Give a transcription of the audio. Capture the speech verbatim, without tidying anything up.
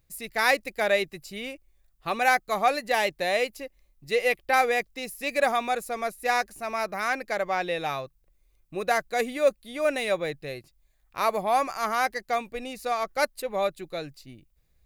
शिकायत करैत छी, हमरा कहल जाइत अछि जे एकटा व्यक्ति शीघ्र हमर समस्याक समाधान करबा लेल आओत, मुदा कहियो कियो नहि अबैत अछि। आब हम अहाँक कम्पनीसँ अकच्छ भऽ चुकल छी।